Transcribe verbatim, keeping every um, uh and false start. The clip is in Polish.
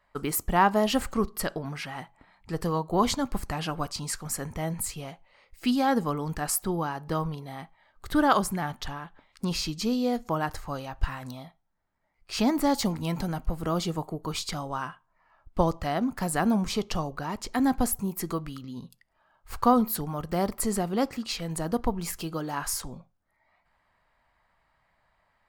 sobie sprawę, że wkrótce umrze, dlatego głośno powtarzał łacińską sentencję Fiat voluntas tua, Domine, która oznacza niech się dzieje wola Twoja, Panie. Księdza ciągnięto na powrozie wokół kościoła. Potem kazano mu się czołgać, a napastnicy go bili. W końcu mordercy zawlekli księdza do pobliskiego lasu.